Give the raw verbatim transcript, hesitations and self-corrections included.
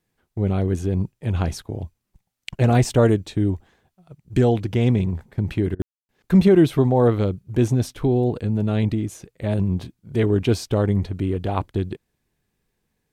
when I was in, in high school. And I started to build gaming computers. Computers were more of a business tool in the nineties, and they were just starting to be adopted.